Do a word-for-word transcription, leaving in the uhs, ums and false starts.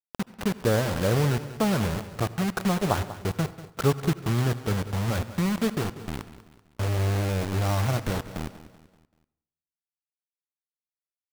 씹힐 때 레몬을 씹어내면 더 상큼하고 맛있어서 그렇게 주문했더니 정말 신세계였지. 오, 야, 하나 배웠지.